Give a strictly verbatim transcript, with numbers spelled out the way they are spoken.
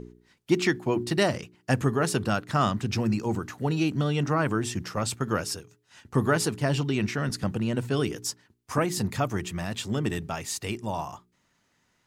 Get your quote today at Progressive dot com to join the over twenty-eight million drivers who trust Progressive. Progressive Casualty Insurance Company and Affiliates. Price and coverage match limited by state law.